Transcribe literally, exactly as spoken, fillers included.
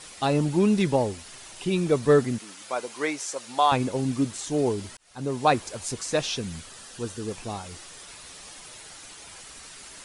I am Gundibald, King of Burgundy, by the grace of mine own good sword, and the right of succession, was the reply.